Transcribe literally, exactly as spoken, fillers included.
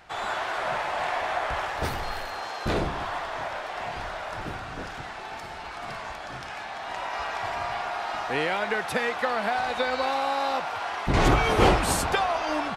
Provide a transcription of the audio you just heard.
The Undertaker has him up. Tombstone